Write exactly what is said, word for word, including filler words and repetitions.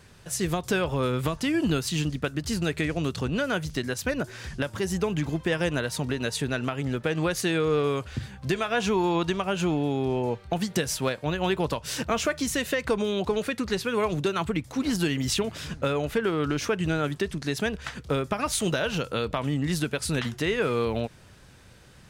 C'est vingt heures vingt et une, si je ne dis pas de bêtises, nous accueillerons notre non-invité de la semaine, la présidente du groupe R N à l'Assemblée nationale, Marine Le Pen. Ouais, c'est euh, démarrage, au, démarrage au, en vitesse, ouais, on est, on est content. Un choix qui s'est fait comme on, comme on fait toutes les semaines, voilà, on vous donne un peu les coulisses de l'émission. Euh, on fait le, le choix du non-invité toutes les semaines euh, par un sondage, euh, parmi une liste de personnalités. Euh, on...